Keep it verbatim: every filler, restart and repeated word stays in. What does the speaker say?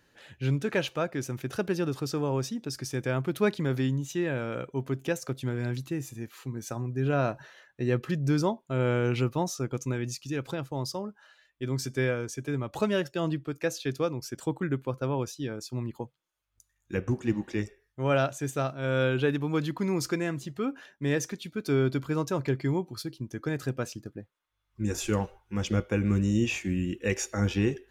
Je ne te cache pas que ça me fait très plaisir de te recevoir aussi, parce que c'était un peu toi qui m'avais initié euh, au podcast quand tu m'avais invité. C'était fou, mais ça remonte déjà à, il y a plus de deux ans, euh, je pense, quand on avait discuté la première fois ensemble. Et donc, c'était, euh, c'était ma première expérience du podcast chez toi, donc c'est trop cool de pouvoir t'avoir aussi euh, sur mon micro. La boucle est bouclée. Voilà, c'est ça. Euh, j'allais dire, bon, moi, du coup, nous, on se connaît un petit peu, mais est-ce que tu peux te, te présenter en quelques mots pour ceux qui ne te connaîtraient pas, s'il te plaît ? Bien sûr. Moi, je m'appelle Moni, je suis ex-ingé.